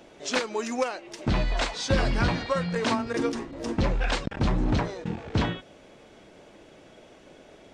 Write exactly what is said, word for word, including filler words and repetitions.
Jim, where you at? Shaq, happy birthday, my nigga.